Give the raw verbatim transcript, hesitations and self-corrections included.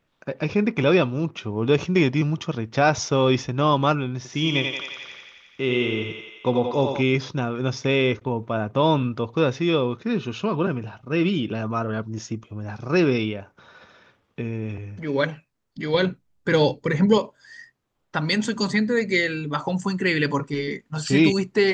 Hay, hay gente que la odia mucho, boludo. Hay gente que tiene mucho rechazo, dice, no, Marvel es cine. Eh, como, o que es una, no sé, es como para tontos, cosas así. O, qué sé yo, yo me acuerdo que me las reví la de Marvel al principio, me las reveía. Eh, Yo igual, yo igual. Pero, por ejemplo, también soy consciente de que el bajón fue increíble porque no sé si sí, tuviste